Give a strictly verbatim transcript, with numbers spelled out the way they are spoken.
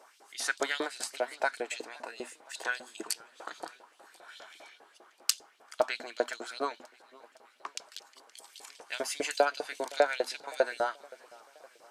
Když se podíváme ze strany, tak nečetme tady v těle díru. A pěkný baťoch vzadu. Já myslím, že tato figurka je velice povedená.